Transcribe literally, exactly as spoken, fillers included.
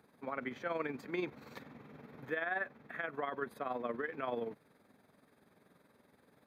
want to be shown. And to me, that had Robert Saleh written all over.